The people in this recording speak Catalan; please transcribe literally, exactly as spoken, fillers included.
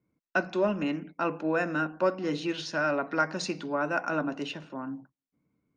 Actualment, el poema pot llegir-se a la placa situada a la mateixa font.